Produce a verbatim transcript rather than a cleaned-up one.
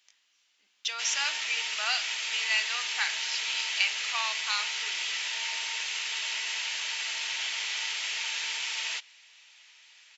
Joseph Greenberg, Milano Prakshi, and Kuo Pao Kun.